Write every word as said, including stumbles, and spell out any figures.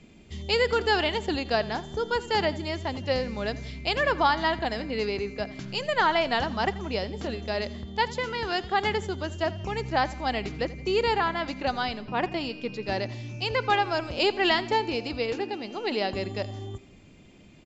இது குறித்து அவர் என்ன சொல்லியிருக்காருன்னா, சூப்பர் ஸ்டார் ரஜினியை சந்தித்ததன் மூலம் என்னோட வாழ்நாள் கனவு நிறைவேறியிருக்கு. இந்த நாளை என்னால மறக்க முடியாதுன்னு சொல்லியிருக்காரு. தற்சமயம் இவர் கன்னட சூப்பர் ஸ்டார் புனித் ராஜ்குமார் நடிப்புல தீரரான விக்ரமா என்னும் படத்தை இயக்கிட்டு இருக்காரு. இந்த படம் வரும் ஏப்ரல் அஞ்சாம் தேதி உலகம் எங்கும் வெளியாக இருக்கு.